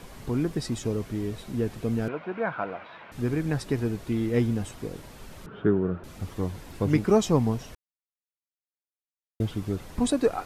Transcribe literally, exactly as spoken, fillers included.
Πολύ λέτε εσύ ισορροπίες, γιατί το μυαλό του δεν πρέπει να χαλάσει. Δεν πρέπει να σκέφτεται ότι έγινα σου τώρα. Σίγουρα, αυτό. Μικρός όμως. Πώς θα το...